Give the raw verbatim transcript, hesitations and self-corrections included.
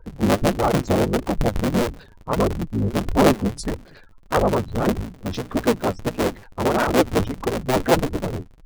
আপনার গাড়ি চালানোর কথা ভেবে আমার রীতিমতো ভয় করছে, আর আমার ড্রাইভিং প্রশিক্ষকের কাছ থেকে আমার আরো প্রশিক্ষণের দরকার হতে পারে।